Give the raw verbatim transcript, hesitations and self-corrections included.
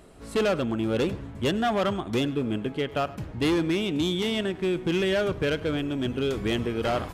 சிலாத முனிவரை என்ன வரம் வேண்டும் என்று கேட்டார். தெய்வமே, நீயே எனக்கு பிள்ளையாக பிறக்க வேண்டும் என்று வேண்டுகிறார்.